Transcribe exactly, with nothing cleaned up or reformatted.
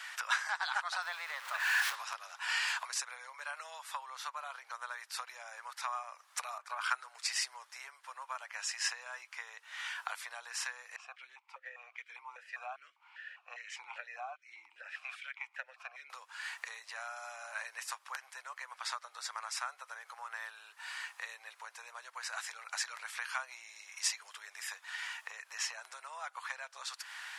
Las cosas del directo. No pasa nada. Hombre, se prevé un verano fabuloso para Rincón de la Victoria. Hemos estado tra- trabajando muchísimo tiempo, ¿no?, para que así sea y que al final ese, ese proyecto que, que tenemos de Ciudadanos eh, sea una realidad, y las cifras que estamos teniendo eh, ya en estos puentes, ¿no?, que hemos pasado tanto en Semana Santa también como en el, en el Puente de Mayo, pues así lo, así lo reflejan y, y sí, como tú bien dices, eh, deseando, ¿no?, acoger a todos esos...